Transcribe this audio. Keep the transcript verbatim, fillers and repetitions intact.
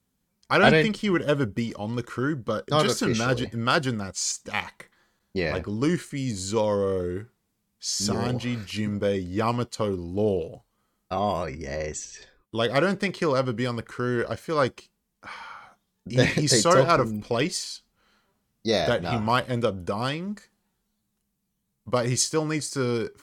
I don't, I don't think he would ever be on the crew, but just officially. imagine imagine that stack. Yeah. Like Luffy, Zoro, Sanji, Law. Jinbei, Yamato, Law. Oh, yes. Like, I don't think he'll ever be on the crew. I feel like he, he's so out of place yeah, that no. he might end up dying. But he still needs to